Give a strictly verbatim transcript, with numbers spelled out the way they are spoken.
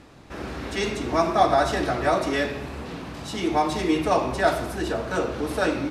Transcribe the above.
经警方到达现场了解，系黄姓名作武驾驶自小客不慎于